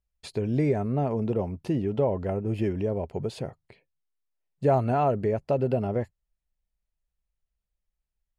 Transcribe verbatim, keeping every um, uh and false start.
syster Lena under de tio dagar då Julia var på besök. Janne arbetade denna vecka